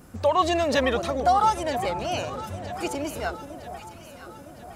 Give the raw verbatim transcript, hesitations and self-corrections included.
떨어지는 재미로 타고 떨어지는 재미? 그게 재밌으면